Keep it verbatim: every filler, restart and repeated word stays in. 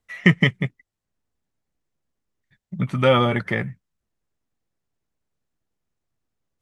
Muito da hora, cara.